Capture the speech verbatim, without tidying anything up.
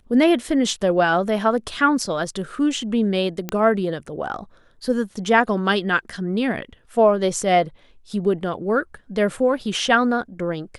When they had finished their well, they held a council as to who should be made the guardian of the well, so that the jackal might not come near it. For, they said, he would not work, therefore he shall not drink.